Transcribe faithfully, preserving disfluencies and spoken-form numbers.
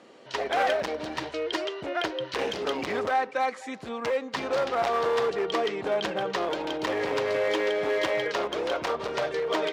From Uber taxi to Range Rover, oh, the boy done hammer.